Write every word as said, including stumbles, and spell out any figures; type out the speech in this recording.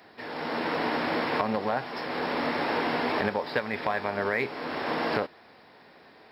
on the left and about seventy-five on the right. So